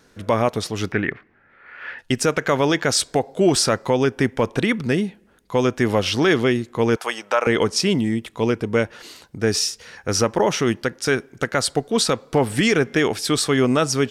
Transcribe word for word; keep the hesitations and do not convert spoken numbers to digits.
багато служителів. І це така велика спокуса, коли ти потрібний, коли ти важливий, коли твої дари оцінюють, коли тебе десь запрошують. Так це така спокуса повірити в цю свою надзвичайну